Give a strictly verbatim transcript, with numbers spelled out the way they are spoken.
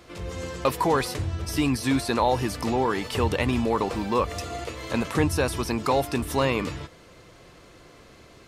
Of course, seeing Zeus in all his glory killed any mortal who looked, and the princess was engulfed in flame.